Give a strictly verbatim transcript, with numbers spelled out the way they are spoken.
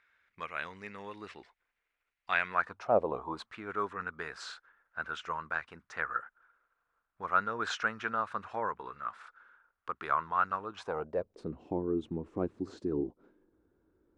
but I only know a little. I am like a traveller who has peered over an abyss and has drawn back in terror. What I know is strange enough and horrible enough, but beyond my knowledge there are depths and horrors more frightful still.